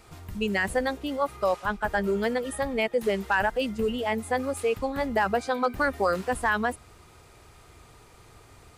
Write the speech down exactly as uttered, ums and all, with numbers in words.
Binasa ng King of Talk ang katanungan ng isang netizen para kay Julian San Jose kung handa ba siyang mag-perform kasama